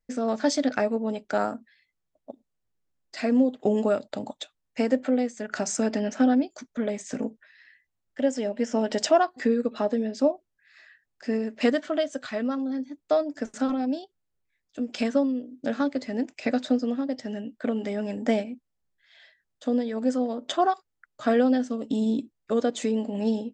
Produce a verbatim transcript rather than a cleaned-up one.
그래서 사실은 알고 보니까 어, 잘못 온 거였던 거죠. 배드 플레이스를 갔어야 되는 사람이 굿 플레이스로. 그래서 여기서 이제 철학 교육을 받으면서 그 배드 플레이스 갈 만했던 그 사람이 좀 개선을 하게 되는, 개과천선을 하게 되는 그런 내용인데, 저는 여기서 철학 관련해서 이 여자 주인공이